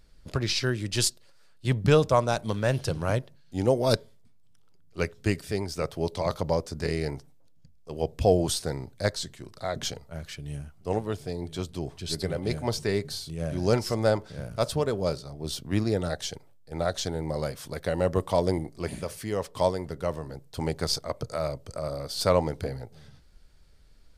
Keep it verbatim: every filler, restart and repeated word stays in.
I'm pretty sure you just, you built on that momentum, right? You know what? Like big things that we'll talk about today and we'll post and execute. Action. Action, yeah. Don't overthink, just do. Just You're going to make yeah. mistakes. Yeah. You learn from them. Yeah. That's what it was. I was really in action. in action in my life. Like I remember calling, like the fear of calling the government to make us a, a, a settlement payment.